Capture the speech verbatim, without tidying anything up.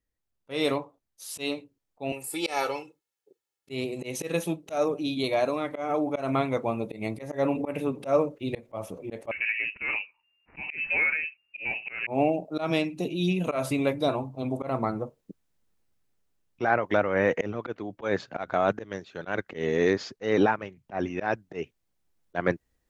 pero se confiaron de, de ese resultado y llegaron acá a Bucaramanga cuando tenían que sacar un buen resultado y les pasó, y les pasó la mente y Racing les ganó en Bucaramanga. Claro, claro, es, es lo que tú pues acabas de mencionar, que es eh, la mentalidad de, la mentalidad